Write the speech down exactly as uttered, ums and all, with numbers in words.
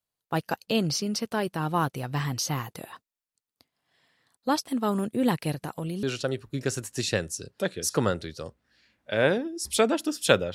vaikka ensin se taitaa vaatia vähän säätöä. Lastenvaunun yläkerta oli... rzeczami po kilkaset tysięcy. Tak jest. Skomentuj to. E, sprzedaż to sprzedaż.